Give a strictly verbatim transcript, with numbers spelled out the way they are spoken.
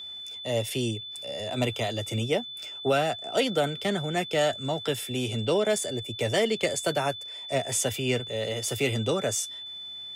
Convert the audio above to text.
في أمريكا اللاتينية. وأيضا كان هناك موقف لهندوراس التي كذلك استدعت السفير سفير هندوراس